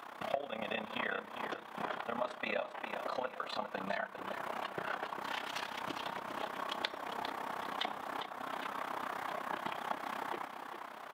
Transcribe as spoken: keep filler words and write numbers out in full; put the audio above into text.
holding it in here. There must be a, be a clip or something there.